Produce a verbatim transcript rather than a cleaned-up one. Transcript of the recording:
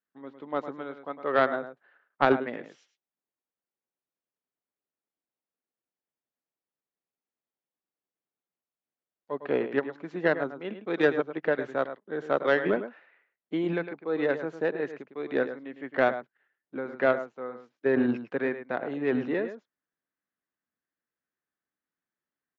Como tú más o menos cuánto ganas al mes. Ok, digamos que si ganas mil, podrías aplicar esa, esa regla y lo que podrías hacer es que podrías unificar los gastos del treinta y del diez